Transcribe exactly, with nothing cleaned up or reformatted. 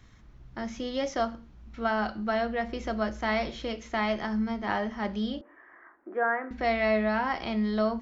A series of bi- biographies about Syed Sheikh Syed Ahmad Al Hadi, Joan Ferreira, and Low